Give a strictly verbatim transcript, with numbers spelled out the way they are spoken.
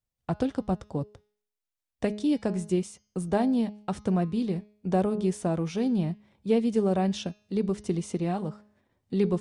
а только под код. Такие, как здесь, здания, автомобили, дороги и сооружения я видела раньше либо в телесериалах, либо в